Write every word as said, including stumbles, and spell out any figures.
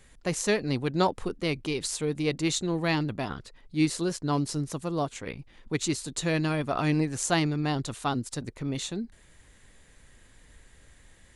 They certainly would not put their gifts through the additional roundabout, useless nonsense of a lottery, which is to turn over only the same amount of funds to the Commission.